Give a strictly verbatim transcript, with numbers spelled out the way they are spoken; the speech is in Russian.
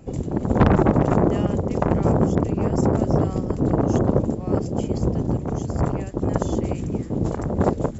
Да, ты прав, что я сказала то, что у вас чисто дружеские отношения.